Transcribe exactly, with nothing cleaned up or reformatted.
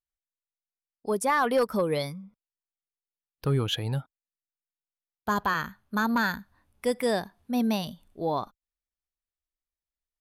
我家有六口人。都有谁呢？爸爸妈妈、哥哥、妹妹、我。